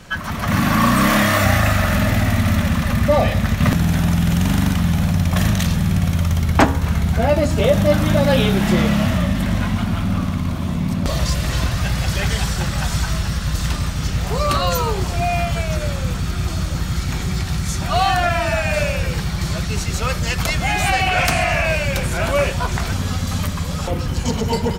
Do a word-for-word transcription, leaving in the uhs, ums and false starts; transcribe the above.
Gut. Ja, das geht nicht mit einer Hebelzähne. Das ist halt nicht die Wüste, gell?